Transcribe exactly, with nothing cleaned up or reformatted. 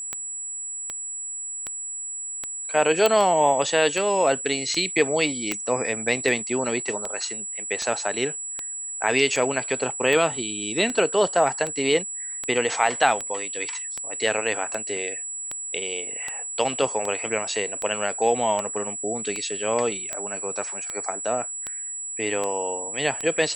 Claro, yo no, o sea, yo al principio, muy do- en dos mil veintiuno, viste, cuando recién empezaba a salir, había hecho algunas que otras pruebas y dentro de todo está bastante bien, pero le faltaba un poquito, viste. Cometía errores bastante eh, tontos, como por ejemplo, no sé, no poner una coma o no poner un punto y qué sé yo, y alguna que otra función que faltaba. Pero mira, yo pensé